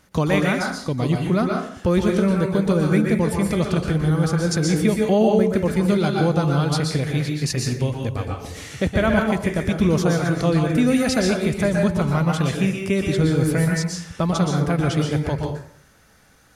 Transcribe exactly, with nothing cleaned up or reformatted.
Colegas, con mayúscula, podéis obtener un descuento del veinte por ciento en los tres primeros meses del servicio o un veinte por ciento en la cuota anual si es que elegís ese tipo de pago. Esperamos que este capítulo os haya resultado divertido y ya sabéis que está en vuestras manos elegir qué episodio de Friends vamos a comentar en los siguientes podcasts.